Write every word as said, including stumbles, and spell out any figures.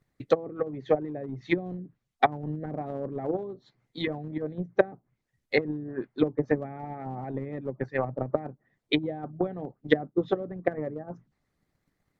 editor lo visual y la edición, a un narrador la voz y a un guionista el, lo que se va a leer, lo que se va a tratar. Y ya, bueno, ya tú solo te encargarías